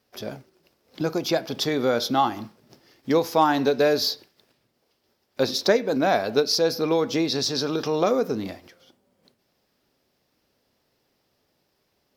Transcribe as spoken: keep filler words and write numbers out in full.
look at chapter two, verse nine, you'll find that there's a statement there that says the Lord Jesus is a little lower than the angels.